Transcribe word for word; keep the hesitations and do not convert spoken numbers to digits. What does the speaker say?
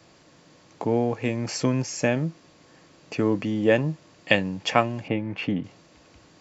Goh Heng Soon Sam Teo Bee Yen and Chan Heng Chee